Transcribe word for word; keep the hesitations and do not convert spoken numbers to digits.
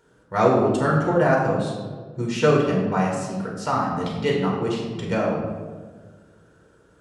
Raoul turned toward Athos, who showed him by a secret sign that he did not wish him to go.